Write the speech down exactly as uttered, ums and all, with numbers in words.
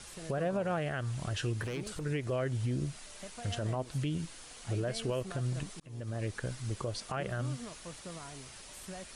Wherever I am, I shall gratefully regard you and shall not be the less welcomed in America because I am